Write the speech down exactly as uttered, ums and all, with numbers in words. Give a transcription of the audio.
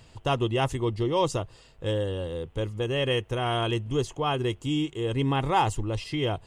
di Africo Gioiosa eh, per vedere tra le due squadre chi eh, rimarrà sulla scia